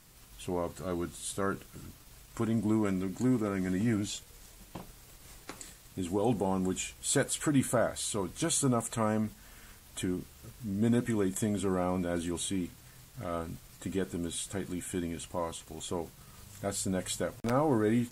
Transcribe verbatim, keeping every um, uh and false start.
So I'll, I would start putting glue, and the glue that I'm going to use is Weld Bond, which sets pretty fast, so just enough time to manipulate things around, as you'll see, uh, to get them as tightly fitting as possible. So that's the next step. Now we're ready